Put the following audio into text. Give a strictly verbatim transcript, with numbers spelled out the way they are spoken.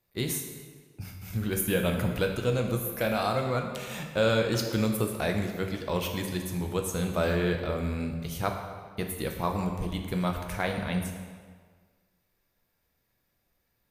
Ich du lässt die ja dann komplett drinnen bis keine Ahnung wann. Äh, ich benutze das eigentlich wirklich ausschließlich zum Bewurzeln, weil ähm, ich habe jetzt die Erfahrung mit Perlit gemacht, kein einziges